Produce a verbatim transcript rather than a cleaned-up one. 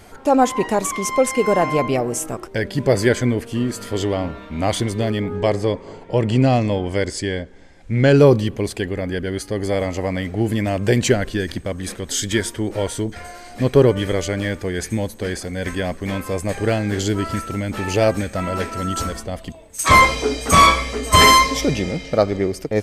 Tomasz Piekarski z Polskiego Radia Białystok. Ekipa z Jasienówki stworzyła naszym zdaniem bardzo oryginalną wersję melodii Polskiego Radia Białystok, zaaranżowanej głównie na dęciaki, ekipa blisko trzydziestu osób. No to robi wrażenie, to jest moc, to jest energia płynąca z naturalnych, żywych instrumentów, żadne tam elektroniczne wstawki. Śledzimy Radio Białystok.